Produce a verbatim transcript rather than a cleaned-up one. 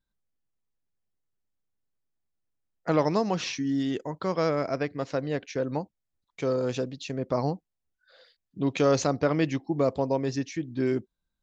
Alors non, moi je suis encore euh, avec ma famille actuellement, que j'habite chez mes parents. Donc euh, ça me permet du coup bah, pendant mes études de